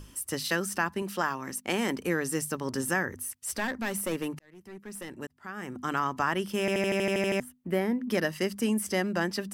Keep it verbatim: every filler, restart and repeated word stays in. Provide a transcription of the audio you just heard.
to show-stopping flowers and irresistible desserts. Start by saving thirty-three percent with Prime on all body care. Then get a fifteen-stem bunch of